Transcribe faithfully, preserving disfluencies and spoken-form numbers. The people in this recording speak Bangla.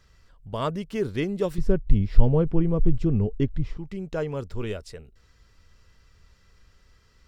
বাঁ দিকের রেঞ্জ অফিসারটি সময় পরিমাপের জন্য একটি শুটিং টাইমার ধরে আছেন।